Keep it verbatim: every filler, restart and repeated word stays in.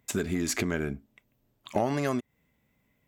that he has committed. Only on the